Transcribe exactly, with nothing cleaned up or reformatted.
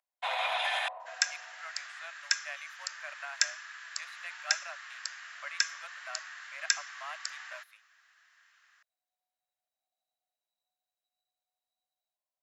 ਇੱਕ ਪ੍ਰੋਡਿਊਸਰ ਨੂੰ ਟੈਲੀਫੋਨ ਕਰਨਾ ਹੈ ਜਿਸ ਨੇ ਕੱਲ ਰਾਤੀ ਬੜੀ ਜੁਗਤ ਨਾਲ ਮੇਰਾ ਅਪਮਾਨ ਕੀਤਾ ਸੀ।